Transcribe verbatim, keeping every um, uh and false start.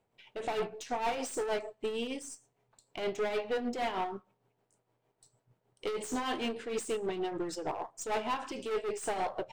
If I try select these and drag them down, it's not increasing my numbers at all. So I have to give Excel a